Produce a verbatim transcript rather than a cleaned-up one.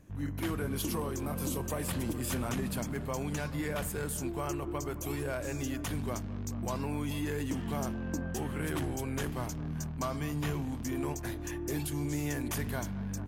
We build and destroy, nothing surprise me, it's in our nature. Me pa unya die access unkwa no pa betoya any drinkwa. One year you can, ogre u nepa. Mamenye u bino, into me and take her.